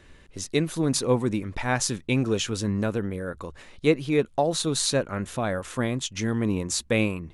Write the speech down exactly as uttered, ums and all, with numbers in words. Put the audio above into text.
His influence over the impassive English was another miracle, yet he had also set on fire France, Germany, and Spain.